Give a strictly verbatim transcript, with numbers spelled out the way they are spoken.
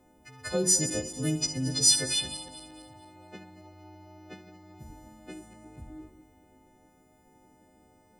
Code snippet linked in the description.